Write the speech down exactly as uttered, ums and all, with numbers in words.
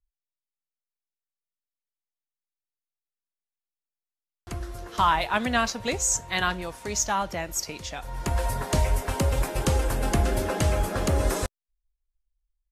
Hi, I'm Renata Bliss and I'm your freestyle dance teacher.